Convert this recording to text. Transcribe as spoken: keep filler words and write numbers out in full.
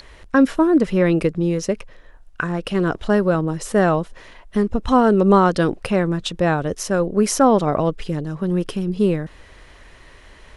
I'm fond of hearing good music. I cannot play well myself, and Papa and Mama don't care much about it, so we sold our old piano when we came here.